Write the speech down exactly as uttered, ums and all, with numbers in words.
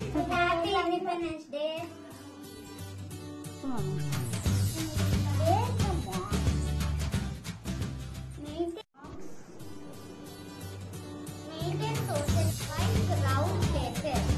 Happy Independence Day. Maintain social life around cases.